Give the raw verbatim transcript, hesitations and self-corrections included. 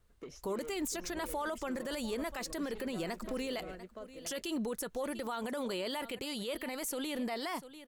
கொடுத்த இன்ஸ்ட்ரக்ஷனை ஃபாலோ பண்றதுல என்ன கஷ்டம் இருக்குன்னு எனக்கு புரியல. ட்ரெக்கிங் பூட்ஸை போட்டுட்டு வாங்கன்னு உங்க எல்லார்கிட்டயும் ஏற்கனவே சொல்லி இருந்தல்ல.